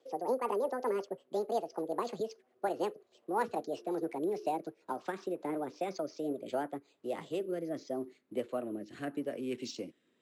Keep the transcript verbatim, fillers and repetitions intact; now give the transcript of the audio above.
do enquadramento automático de empresas como de baixo risco, por exemplo, mostra que estamos no caminho certo ao facilitar o acesso ao C N P J e a regularização de forma mais rápida e eficiente.